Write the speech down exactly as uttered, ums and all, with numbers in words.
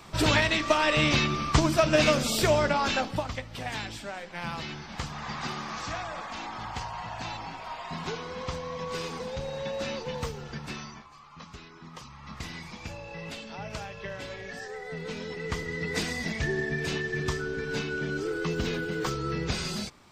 To anybody who's a little short on the fucking cash right now.